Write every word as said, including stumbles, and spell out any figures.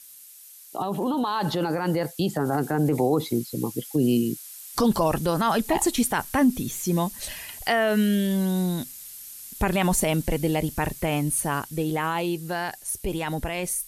un omaggio, una grande artista, una grande voce, insomma, per cui concordo, no, il pezzo eh. ci sta tantissimo. Um, parliamo sempre della ripartenza dei live, speriamo presto.